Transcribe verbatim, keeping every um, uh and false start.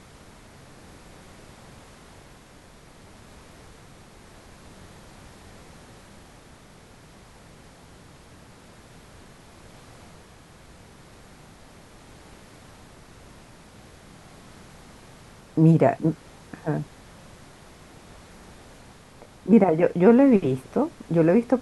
Mira, mm, ajá. Mira, yo, yo lo he visto, yo lo he visto